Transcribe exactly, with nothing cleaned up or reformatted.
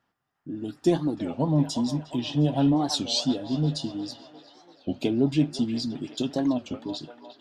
Le terme de romantisme est généralement associé à l'émotivisme, auquel l'objectivisme est totalement opposé.